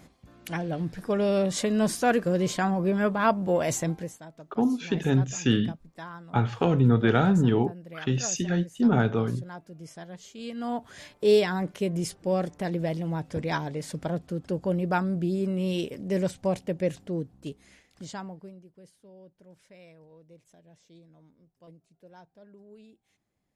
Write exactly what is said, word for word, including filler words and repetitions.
Allora, un piccolo cenno storico, diciamo che mio babbo è sempre stato Confidenții al fraulino del Ragno presi ai timidoi. Appassionato di saracino e anche di sport a livello amatoriale, soprattutto con i bambini, dello sport per tutti. Diciamo quindi questo trofeo del saracino un po' intitolato a lui